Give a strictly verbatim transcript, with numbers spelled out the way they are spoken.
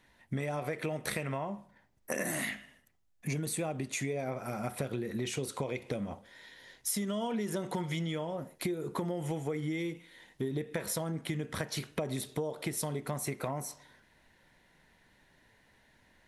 Mais avec l'entraînement, je me suis habitué à, à- à faire les les choses correctement. Sinon, les inconvénients, que, comment vous voyez les les personnes qui ne pratiquent pas du sport, quelles sont les conséquences?